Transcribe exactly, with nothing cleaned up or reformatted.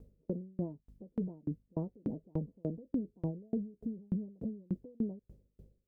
เป็นอย่างปัจจุบันแล้วเป็นอาจารย์สอนได้ปีปลายแล้วอยู่ที่โรงเรียนมัธยมต้นใน